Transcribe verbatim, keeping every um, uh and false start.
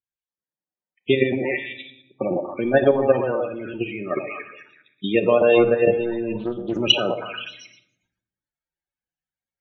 que é, pronto, primeiro eu adoro a mitologia nórdica e adoro a ideia do, do, dos machados.